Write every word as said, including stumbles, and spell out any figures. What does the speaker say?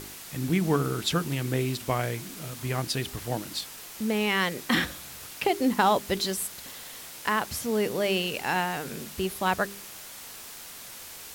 And we were certainly amazed by uh, Beyonce's performance. Man, couldn't help but just absolutely um, be flabbergasted.